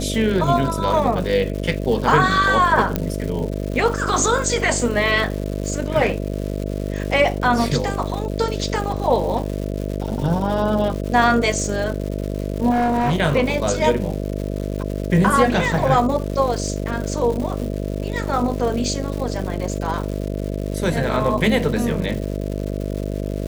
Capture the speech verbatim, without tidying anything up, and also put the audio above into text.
州にルーツがある中で結構食べるの変わってたと思うんですけど。よくご存知ですね。すごい。え、あの北の本当に北の方あなんです。もうミラノとかよりもベネチアか。ミラノはもっとあそうもミラノはもっと西の方じゃないですか。そうですね。あのベネトですよね。